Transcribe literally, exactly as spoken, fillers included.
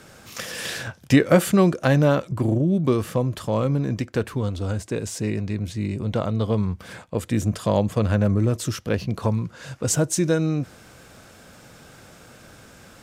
Die Öffnung einer Grube vom Träumen in Diktaturen, so heißt der Essay, in dem Sie unter anderem auf diesen Traum von Heiner Müller zu sprechen kommen. Was hat Sie denn